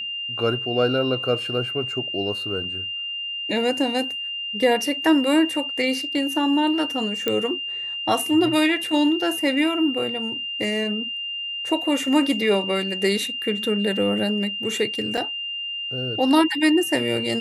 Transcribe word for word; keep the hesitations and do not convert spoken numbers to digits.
garip olaylarla karşılaşma çok olası bence. Evet, evet. Gerçekten böyle çok değişik insanlarla tanışıyorum. Hı Aslında hı. böyle çoğunu da seviyorum böyle e, çok hoşuma gidiyor böyle değişik kültürleri öğrenmek bu şekilde. Evet. Onlar da beni seviyor